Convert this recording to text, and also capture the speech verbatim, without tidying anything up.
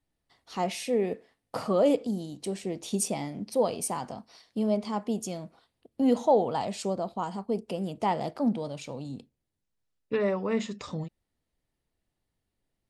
还是可以就是提前做一下的，因为它毕竟预后来说的话，它会给你带来更多的收益。对，我也是同意。